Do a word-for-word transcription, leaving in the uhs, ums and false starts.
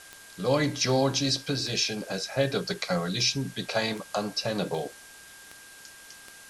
Lloyd George's position as head of the coalition became untenable.